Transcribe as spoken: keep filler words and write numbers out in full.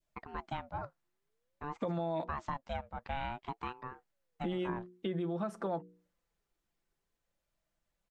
Como tiempo. No, es que Como, es un pasatiempo que, que tengo de y, dibujar. y dibujas como